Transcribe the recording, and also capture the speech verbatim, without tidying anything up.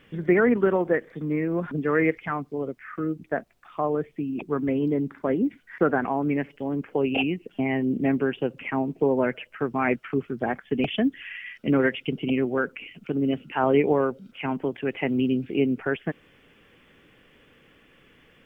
There's very little that's new. The majority of council had approved that policy remain in place so that all municipal employees and members of council are to provide proof of vaccination in order to continue to work for the municipality or council to attend meetings in person.